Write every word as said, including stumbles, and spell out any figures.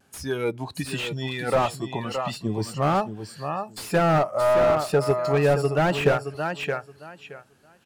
двухтысячный раз виконуєш пісню «Весна», вся, вся, вся твоя задача